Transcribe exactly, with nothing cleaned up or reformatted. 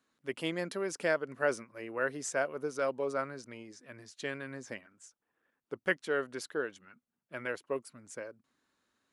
They came into his cabin presently, where he sat with his elbows on his knees and his chin in his hands, the picture of discouragement, and their spokesman said,